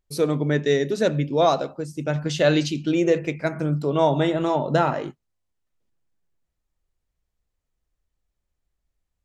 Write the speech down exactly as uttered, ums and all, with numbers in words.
sono come te, tu sei abituato a questi palcoscenici cheerleader che cantano il tuo nome, io no, dai.